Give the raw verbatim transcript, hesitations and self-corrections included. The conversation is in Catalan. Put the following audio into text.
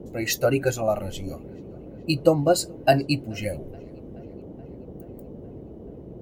prehistòriques a la regió, i tombes en hipogeu.